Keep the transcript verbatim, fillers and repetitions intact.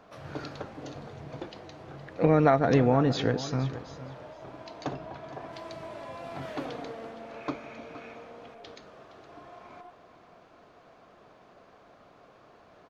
Well, not that he wanted to it, so.